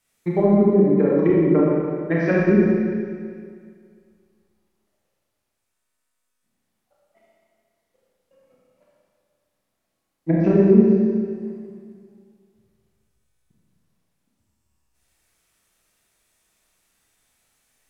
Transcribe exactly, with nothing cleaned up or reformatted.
Important to me. Okay, income. Next slide, please. Next slide, please.